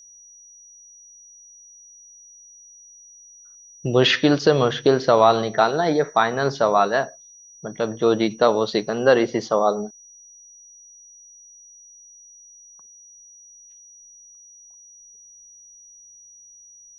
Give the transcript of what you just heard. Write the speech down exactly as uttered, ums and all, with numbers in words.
मुश्किल से मुश्किल सवाल निकालना, ये फाइनल सवाल है। मतलब जो जीता वो सिकंदर इसी सवाल में।